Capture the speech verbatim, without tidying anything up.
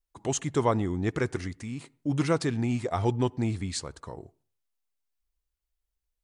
k poskytovaniu nepretržitých, udržateľných a hodnotných výsledkov.